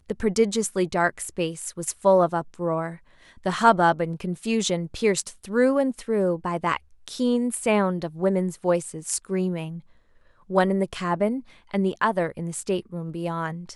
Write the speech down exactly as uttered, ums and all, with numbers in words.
The prodigiously dark space was full of uproar, the hubbub and confusion pierced through and through by that keen sound of women's voices screaming, one in the cabin and the other in the stateroom beyond.